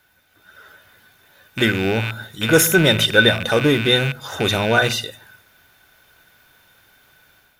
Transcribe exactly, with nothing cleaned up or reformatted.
例如，一个四面体的两条对边互相歪斜。